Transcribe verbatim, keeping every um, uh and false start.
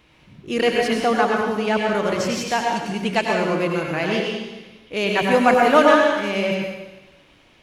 y representa una voz judía progresista y crítica con el gobierno israelí. Eh, nació en Barcelona, eh,